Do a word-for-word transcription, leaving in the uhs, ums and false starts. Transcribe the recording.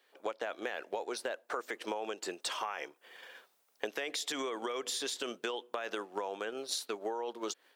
what that meant. What was that perfect moment in time? And thanks to a road system built by the Romans, the world was